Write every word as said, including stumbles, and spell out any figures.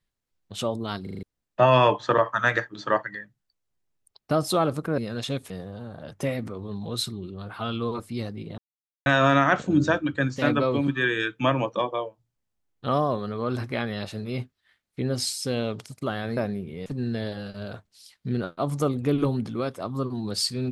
ما شاء الله عليه. اه بصراحة ناجح بصراحة جامد. تاتسو على فكرة يعني أنا شايف آه، تعب لما وصل للمرحلة اللي هو فيها دي يعني. انا أنا عارفه من ساعة ما كان ستاند تعب اب أوي. كوميدي اتمرمط، اه طبعا. اه ما أنا بقول لك يعني عشان إيه، في ناس آه، بتطلع يعني يعني إن آه، من أفضل جيلهم دلوقتي، أفضل الممثلين